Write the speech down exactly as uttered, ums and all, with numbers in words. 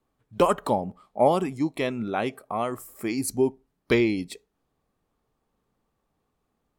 dot com, or you can like our Facebook page.